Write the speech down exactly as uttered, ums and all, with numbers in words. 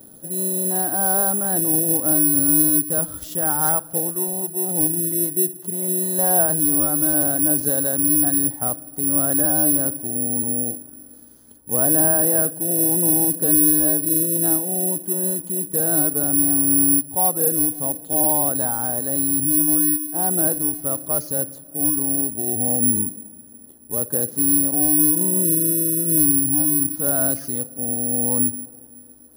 الذين آمنوا أن تخشع قلوبهم لذكر الله وما نزل من الحق ولا يكونوا ولا يكونوا كالذين أوتوا الكتاب من قبل فطال عليهم الأمد فقست قلوبهم وكثير منهم فاسقون.